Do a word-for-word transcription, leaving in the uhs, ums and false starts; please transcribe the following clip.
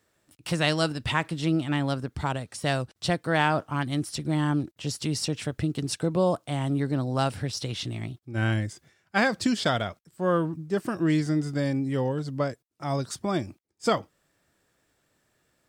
because I love the packaging and I love the product. So check her out on Instagram. Just do search for Pink and Scribble and you're going to love her stationery. Nice. I have two shout outs for different reasons than yours, but I'll explain. So